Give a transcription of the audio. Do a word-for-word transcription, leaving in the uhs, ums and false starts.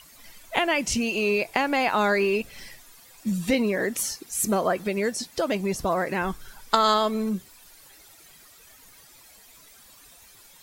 N I T E M A R E, vineyards. Smell like vineyards. Don't make me spell right now. Um,